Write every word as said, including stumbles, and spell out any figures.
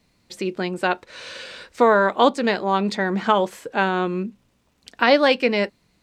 seedlings up for ultimate long-term health. Um, I liken it